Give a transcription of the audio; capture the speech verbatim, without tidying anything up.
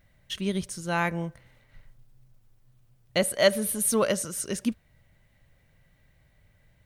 schwierig zu sagen. Es, es, es ist so, es, es, es gibt